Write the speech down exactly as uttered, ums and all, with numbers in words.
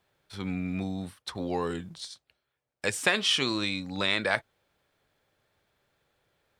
to move towards essentially land